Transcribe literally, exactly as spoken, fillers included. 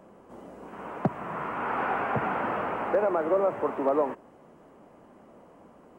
Ven a McDonald's por tu balón.